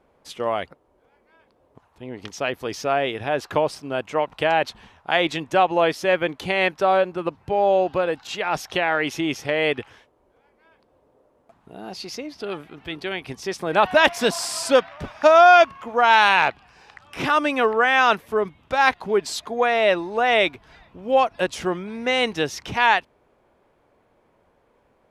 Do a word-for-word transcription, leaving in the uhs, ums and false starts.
Strike. I think we can safely say it has cost them that drop catch. Agent double oh seven camped under the ball, but it just carries his head. Uh, she seems to have been doing it consistently enough. That's a superb grab. Coming around from backward square leg. What a tremendous catch.